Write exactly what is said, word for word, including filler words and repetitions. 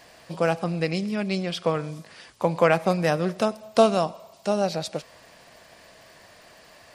corazón de niño, niños con, con corazón de adulto, todo, todas las personas.